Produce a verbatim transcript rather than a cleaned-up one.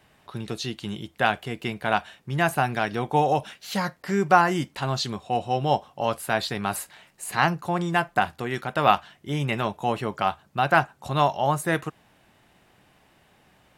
国と地域に行った経験から皆さんが旅行をひゃくばい楽しむ方法もお伝えしています。参考になったという方は、いいねの高評価、またこの音声プロ